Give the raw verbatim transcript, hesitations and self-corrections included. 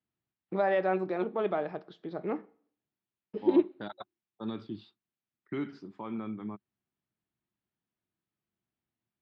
Weil er dann so gerne Volleyball halt gespielt hat, ne? Oh, ja, war natürlich blöd, vor allem dann, wenn man